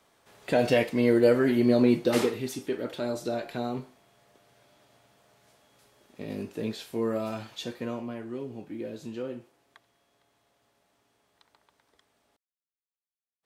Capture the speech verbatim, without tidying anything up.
contact me or whatever, email me, Doug at hissy fit reptiles dot com. And thanks for uh, checking out my room. Hope you guys enjoyed.